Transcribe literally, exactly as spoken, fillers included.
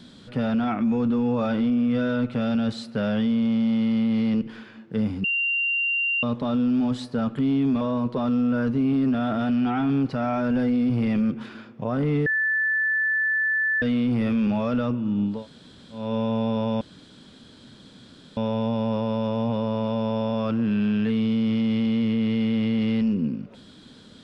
إياك نعبد وإياك نستعين اهدنا الصراط المستقيم صراط الذين أنعمت عليهم غير عليهم ولا الضالين